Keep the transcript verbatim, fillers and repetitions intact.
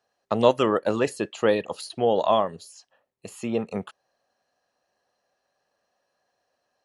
Another illicit trade of small arms is seen in